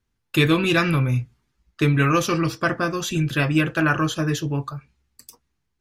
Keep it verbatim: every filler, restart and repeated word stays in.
quedó mirándome, temblorosos los párpados y entreabierta la rosa de su boca.